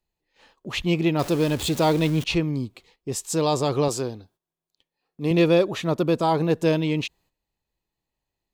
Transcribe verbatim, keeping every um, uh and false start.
Už nikdy na tebe nepřitáhne ničemník, je zcela zahlazen. Ninive už na tebe táhne ten, jenž